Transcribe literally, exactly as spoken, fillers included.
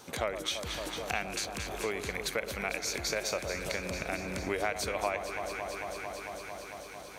coach, and all you can expect from that is success, I think, and, and we had sort of high